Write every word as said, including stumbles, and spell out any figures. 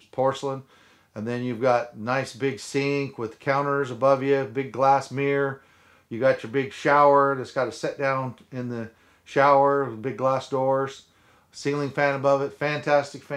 porcelain. And then you've got nice big sink with counters above you, big glass mirror. You got your big shower that's got a set down in the shower with big glass doors. Ceiling fan above it, fantastic fan.